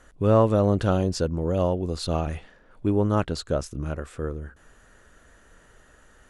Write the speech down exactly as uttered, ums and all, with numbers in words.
"Well, Valentine," said Morrel with a sigh, "we will not discuss the matter further."